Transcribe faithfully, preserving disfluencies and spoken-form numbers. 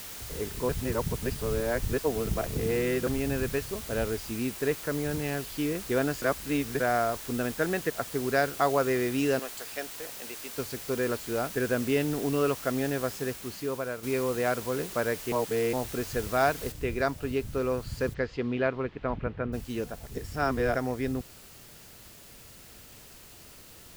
El coste de los procesos de, de software eh, dos millones de pesos para recibir tres camiones aljibe que van a ser upgrade para fundamentalmente asegurar agua de bebida a nuestra gente en distintos sectores de la ciudad, pero también uno de los camiones va a ser exclusivo para riego de árboles, para que podamos preservar este gran proyecto de los cerca de cien mil árboles que estamos plantando en Quillota. Estamos viendo un